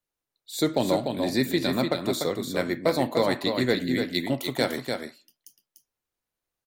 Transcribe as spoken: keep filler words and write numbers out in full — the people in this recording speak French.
Cependant, Cependant les effets d'un impact au sol n'avaient pas encore été évalués et contrecarrés.